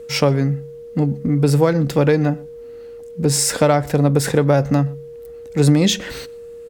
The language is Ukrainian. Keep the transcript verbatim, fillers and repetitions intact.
Що він? Ну, безвольна тварина, безхарактерна, безхребетна. Розумієш?